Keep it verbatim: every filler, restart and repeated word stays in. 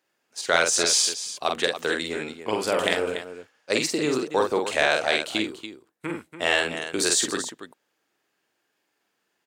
Stratasys, Objet thirty in oh, Canada. Canada. I used to do OrthoCAD I Q, hmm. and it was a super, super